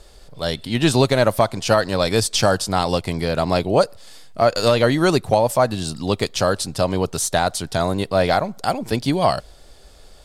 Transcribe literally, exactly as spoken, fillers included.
Like, you're just looking at a fucking chart and you're like, this chart's not looking good. I'm like, what? Uh, like, are you really qualified to just look at charts and tell me what the stats are telling you? Like, I don't, I don't think you are.